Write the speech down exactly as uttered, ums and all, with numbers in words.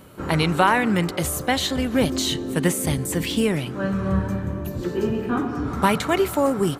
An environment especially rich for the sense of hearing. When uh, the baby comes? By twenty-four weeks,